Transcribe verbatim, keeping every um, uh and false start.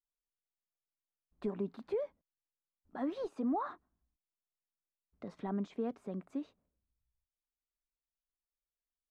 Dürlütütü? Bah oui, c'est moi. Das Flammenschwert senkt sich.